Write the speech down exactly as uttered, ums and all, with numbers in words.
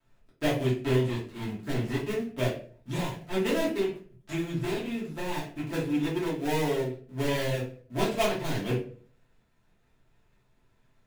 that was then just in transition, but yeah. And then I think, do they do that because we live in a world where, once upon a time, like,